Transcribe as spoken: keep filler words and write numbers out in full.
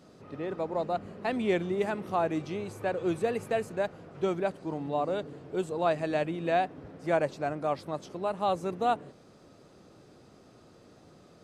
Və burada həm yerli, həm xarici, istər özəl, istərsə də dövlət qurumları öz layihələri ilə ziyarətçilərin qarşısına çıxırlar. Hazırda